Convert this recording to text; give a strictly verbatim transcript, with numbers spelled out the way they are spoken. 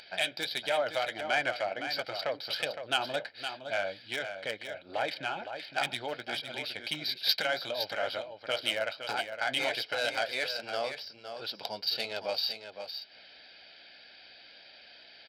En tussen jouw ervaring en mijn ervaring zat een groot verschil. Namelijk, uh, je keek er live naar en die hoorde dus Alicia Keys struikelen over haar zoon. Dat is niet erg. Haar, haar, eerste, haar eerste noot, toen ze begon te zingen, was...